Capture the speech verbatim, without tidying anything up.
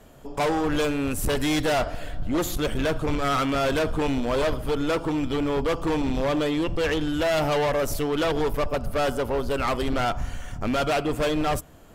قولا سديدا يصلح لكم أعمالكم ويغفر لكم ذنوبكم ومن يطع الله ورسوله فقد فاز فوزا عظيما. أما بعد فإن